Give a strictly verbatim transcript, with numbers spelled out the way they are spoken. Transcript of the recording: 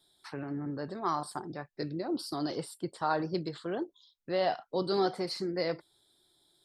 fırınında değil mi Alsancak'ta biliyor musun? Ona eski tarihi bir fırın ve odun ateşinde